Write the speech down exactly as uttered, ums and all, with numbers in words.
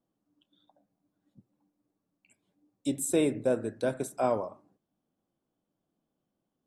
It's said that the darkest hour